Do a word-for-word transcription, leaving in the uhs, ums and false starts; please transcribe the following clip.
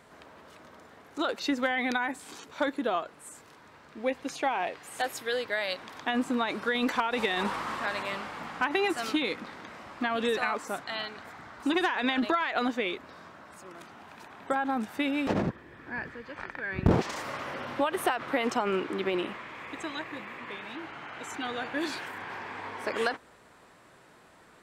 Look, she's wearing a nice polka dots with the stripes. That's really great. And some like green cardigan. Cardigan. I think it's some cute. Now we'll do it outside. And look at that, and then bright on the feet. Bright on the feet. Alright, so Jess is wearing... What is that print on your beanie? It's a leopard beanie. A snow leopard. It's like a leopard.